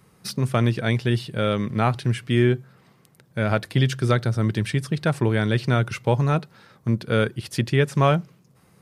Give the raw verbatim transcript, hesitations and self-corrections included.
fand ich eigentlich ähm, nach dem Spiel äh, hat Kilic gesagt, dass er mit dem Schiedsrichter Florian Lechner gesprochen hat. Und äh, ich zitiere jetzt mal: